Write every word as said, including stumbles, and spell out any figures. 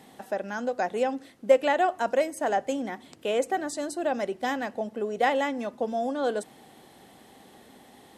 Fernando Carrión declaró a Prensa Latina que esta nación suramericana concluirá el año como uno de los